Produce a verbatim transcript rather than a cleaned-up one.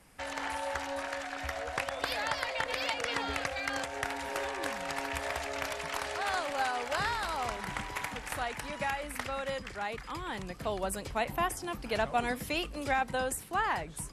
You guys voted right on. Nicole wasn't quite fast enough to get up on her feet and grab those flags.